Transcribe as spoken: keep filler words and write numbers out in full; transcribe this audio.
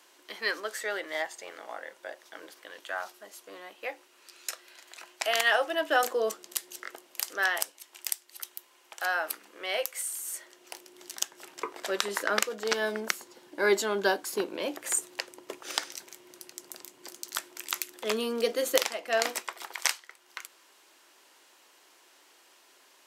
And it looks really nasty in the water, but I'm just going to drop my spoon right here. And I open up to Uncle my um, mix, which is Uncle Jim's original duck soup mix. And you can get this at Petco.